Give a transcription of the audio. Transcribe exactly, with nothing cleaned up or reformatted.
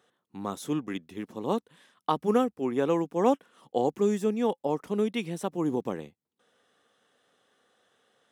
মাচুল বৃদ্ধিৰ ফলত আপোনাৰ পৰিয়ালৰ ওপৰত অপ্ৰয়োজনীয় অৰ্থনৈতিক হেঁচা পৰিব পাৰে।